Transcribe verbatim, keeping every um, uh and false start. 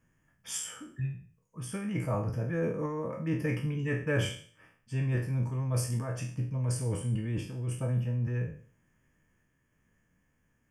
Su o söyleyik kaldı tabii. O bir tek Milletler Cemiyeti'nin kurulması gibi, açık diplomasi olsun gibi, işte ulusların kendi